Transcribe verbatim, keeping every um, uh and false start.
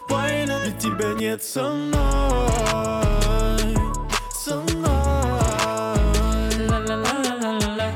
Война, ведь тебя нет со мной, со мной.